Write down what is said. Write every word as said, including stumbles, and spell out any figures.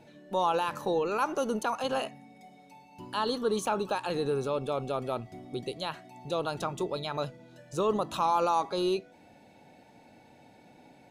Bỏ lạc khổ lắm, tôi đứng trong ấy lại. Alice vừa đi sau đi cả. John, John, John, John, bình tĩnh nha. John đang trong trụ anh em ơi. John mà thò lò cái